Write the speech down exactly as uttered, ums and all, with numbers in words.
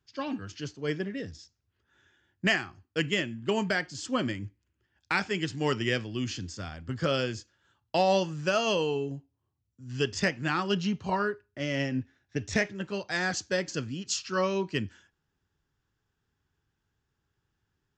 stronger. It's just the way that it is. Now, again, going back to swimming, I think it's more the evolution side, because although the technology part and the technical aspects of each stroke and